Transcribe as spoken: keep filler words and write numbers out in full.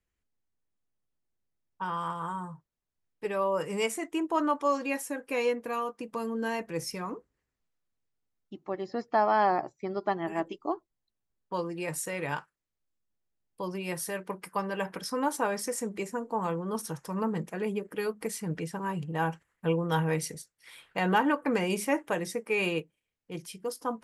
Ah, pero en ese tiempo no podría ser que haya entrado tipo en una depresión. Y por eso estaba siendo tan Mm, errático. Podría ser, ah, podría ser, porque cuando las personas a veces empiezan con algunos trastornos mentales, yo creo que se empiezan a aislar algunas veces. Y además lo que me dices parece que el chico está un